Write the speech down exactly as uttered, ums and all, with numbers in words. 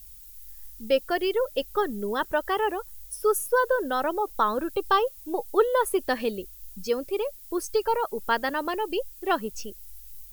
ବେକରିରୁ ଏକ ନୂଆ ପ୍ରକାରର ସୁସ୍ୱାଦୁ ନରମ ପାଉଁରୁଟି ପାଇ ମୁଁ ଉଲ୍ଲସିତ ହେଲି, ଯେଉଁଥିରେ ପୁଷ୍ଟିକର ଉପାଦାନମାନ ବି ରହିଛି।